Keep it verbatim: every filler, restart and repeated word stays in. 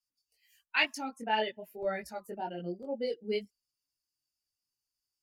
I've talked about it before. I talked about it a little bit with